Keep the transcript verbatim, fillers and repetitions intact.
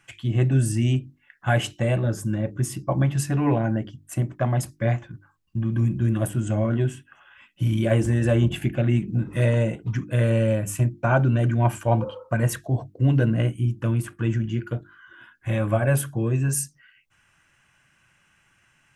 que reduzir as telas, né? Principalmente o celular, né? Que sempre está mais perto do, do, dos nossos olhos. E às vezes a gente fica ali é, de- é, sentado, né? De uma forma que parece corcunda, né? Então isso prejudica é, várias coisas.